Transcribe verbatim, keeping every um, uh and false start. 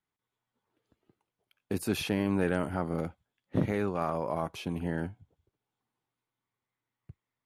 It's a shame they don't have a halal option here.